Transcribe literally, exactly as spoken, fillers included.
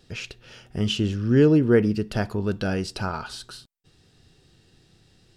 and she's really ready to tackle the day's tasks.